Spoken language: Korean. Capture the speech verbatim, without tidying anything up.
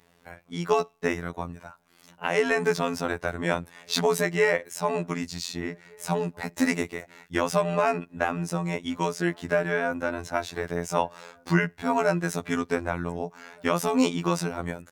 이것데이라고 합니다. 아일랜드 전설에 따르면 십오 세기에 성 브리짓이 성 패트릭에게 여성만 남성의 이것을 기다려야 한다는 사실에 대해서 불평을 한 데서 비롯된 날로 여성이 이것을 하면